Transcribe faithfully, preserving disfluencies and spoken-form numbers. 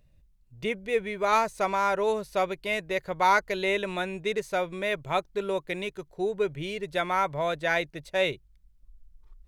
दिव्य विवाह समारोहसभकेँ देखबाक लेल मन्दिरसभमे भक्तलोकनिक खूब भीड़ जमा भऽ जाइत छै।